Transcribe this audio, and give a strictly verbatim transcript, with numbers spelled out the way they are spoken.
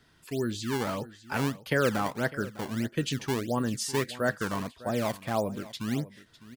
four zero. I don't care about record, but when you're pitching to a one and six record on a playoff caliber team,